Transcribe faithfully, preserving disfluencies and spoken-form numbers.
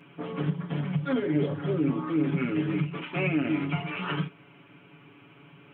Mm, mm, mm, mm, mm.